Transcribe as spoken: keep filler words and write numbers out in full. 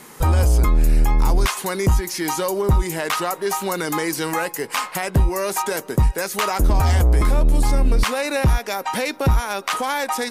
Listen, I was twenty-six years old when we had dropped this one amazing record. Had the world stepping, that's what I call epic. Couple summers later, I got paper I acquired.